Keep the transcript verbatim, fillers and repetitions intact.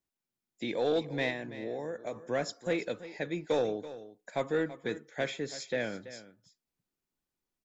The old man wore a breastplate of heavy gold, covered with precious stones.